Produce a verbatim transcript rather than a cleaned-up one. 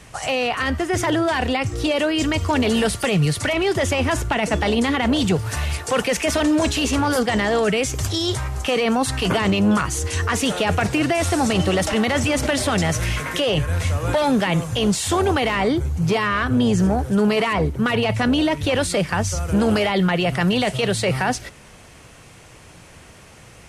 Eh, antes de saludarla, quiero irme con el, los premios. Premios de cejas para Catalina Jaramillo, porque es que son muchísimos los ganadores y queremos que ganen más. Así que a partir de este momento, las primeras diez personas que pongan en su numeral, ya mismo, numeral María Camila Quiero Cejas, numeral María Camila Quiero Cejas,